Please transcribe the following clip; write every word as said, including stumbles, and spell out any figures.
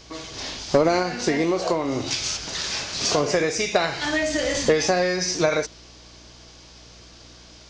Ahora seguimos con, con cerecita. A ver, cerecita. Esa es la receta.